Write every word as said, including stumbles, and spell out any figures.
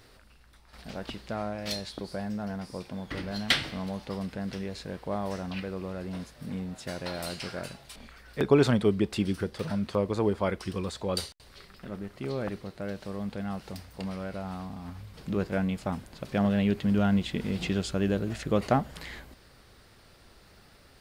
La città è stupenda, mi hanno accolto molto bene, sono molto contento di essere qua, ora non vedo l'ora di iniziare a giocare. E quali sono i tuoi obiettivi qui a Toronto? Cosa vuoi fare qui con la squadra? L'obiettivo è riportare Toronto in alto, come lo era due o tre anni fa. Sappiamo che negli ultimi due anni ci, ci sono state delle difficoltà,